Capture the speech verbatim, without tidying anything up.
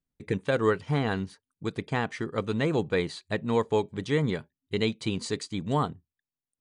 Confederate hands with the capture of the naval base at Norfolk, Virginia in eighteen sixty-one.